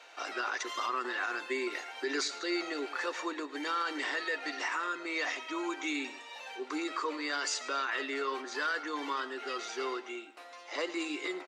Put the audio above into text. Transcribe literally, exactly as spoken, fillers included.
إذاعة الطهران العربية. فلسطين وكفو لبنان هلا بالحامي يا حدودي، وبيكم يا سباع اليوم زادوا ما نقص زودي. هلي انت